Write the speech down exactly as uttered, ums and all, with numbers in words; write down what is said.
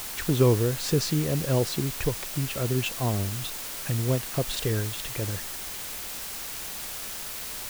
which was over, Sissy and Elsie took each other's arms and went upstairs together.